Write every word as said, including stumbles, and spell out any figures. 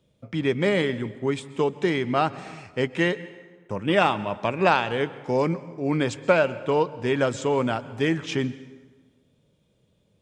capire meglio questo tema è che torniamo a parlare con un esperto della zona del centro